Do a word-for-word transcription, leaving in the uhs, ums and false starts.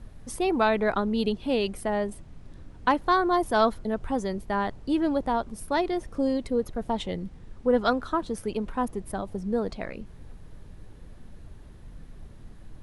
The same writer on meeting Haig says, "I found myself in a presence that, even without the slightest clue to its profession, would have unconsciously impressed itself as military."